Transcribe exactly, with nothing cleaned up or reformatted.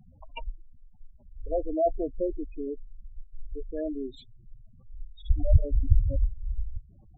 There's a natural poker chip. This hand is small.